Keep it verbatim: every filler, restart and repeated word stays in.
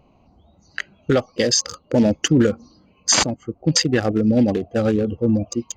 L'orchestre, pendant tout le, s'enfle considérablement dans les périodes romantiques.